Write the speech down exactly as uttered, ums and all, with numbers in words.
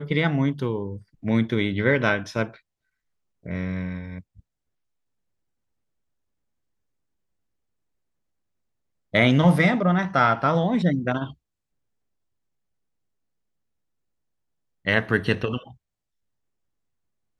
Eu queria muito, muito ir de verdade, sabe? É, é em novembro, né? Tá, tá longe ainda, né? É, porque todo,